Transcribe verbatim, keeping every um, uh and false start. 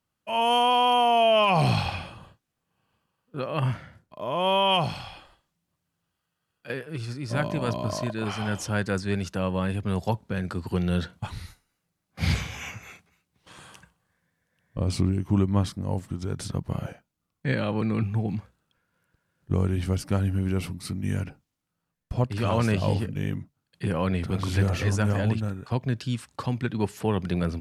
Oh. Oh. Oh. Ich, ich sag dir, was passiert ist in der Zeit, als wir nicht da waren. Ich habe eine Rockband gegründet. Hast du dir coole Masken aufgesetzt dabei? Ja, aber nur untenrum. Leute, ich weiß gar nicht mehr, wie das funktioniert. Podcast ich auch nicht. aufnehmen. Ich, ich auch nicht. Ich bin komplett, ja ey, sag ehrlich, kognitiv komplett überfordert mit dem ganzen